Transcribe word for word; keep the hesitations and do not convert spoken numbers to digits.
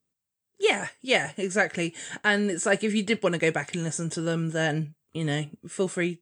Yeah, yeah, exactly. And it's like, if you did want to go back and listen to them, then, you know, feel free